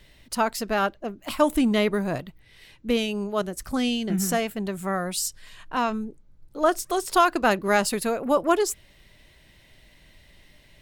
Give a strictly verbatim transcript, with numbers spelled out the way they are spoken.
talks about a healthy neighborhood being one that's clean and mm-hmm. safe and diverse. Um, let's let's talk about grassroots. What what is